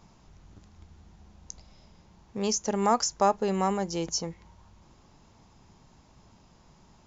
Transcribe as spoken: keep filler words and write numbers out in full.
мистер макс папа и мама дети